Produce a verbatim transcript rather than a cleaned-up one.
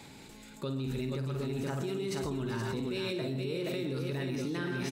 con diferentes organizaciones como la A T P, la I T F, los Grand Slams,